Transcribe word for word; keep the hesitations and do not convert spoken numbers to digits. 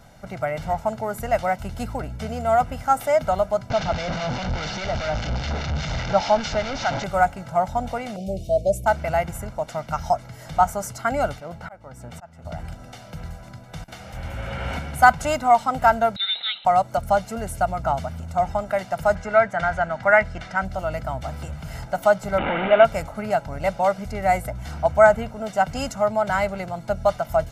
প্ৰতিবাৰে ধৰ্ষণ কৰিছিল এগৰাকী কিশোৰী তিনি নৰপিশাচে দলবদ্ধভাৱে ধৰ্ষণ কৰিছিল এগৰাকী কিশোৰী দশম শ্ৰেণীৰ ছাত্ৰীগৰাকীক ধৰ্ষণ কৰি মুমূৰ্ষ অৱস্থাত পেলাই দিছিল পথৰ কাষত পাছত স্থানীয় লোকে উদ্ধাৰ কৰিছিল ছাত্ৰীগৰাকীক ছাত্ৰী ধৰ্ষণ কাণ্ডৰ সৰব তফাজ্জুল ইছলামৰ গাঁওবাসী ধৰ্ষণকাৰী তফাজ্জুলৰ জানাজা নকৰাৰ সিদ্ধান্ত ললে গাঁওবাসী তফাজ্জুলৰ পৰিয়ালক এঘৰীয়া কৰিলে বৰভেটিৰ ৰাইজে অপৰাধীৰ কোনো জাতি ধৰ্ম নাই বুলি মন্তব্য তফাজ্জুল